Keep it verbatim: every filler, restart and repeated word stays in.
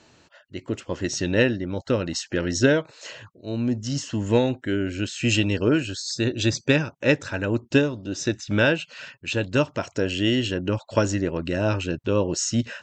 les coachs professionnels, les mentors et les superviseurs, on me dit souvent que je suis généreux. Je sais, j'espère être à la hauteur de cette image. J'adore partager, j'adore croiser les regards, j'adore aussi